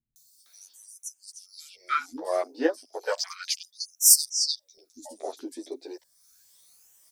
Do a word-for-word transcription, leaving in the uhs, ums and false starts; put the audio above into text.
Moi, bien, au contraire. On pense tout de suite au téléphone.